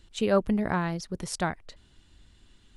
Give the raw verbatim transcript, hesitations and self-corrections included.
She opened her eyes with a start.